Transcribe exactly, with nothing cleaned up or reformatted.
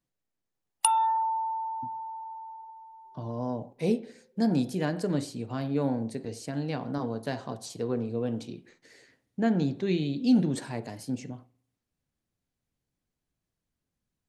哦，诶，那你既然这么喜欢用这个香料，那我再好奇的问你一个问题，那你对印度菜感兴趣吗？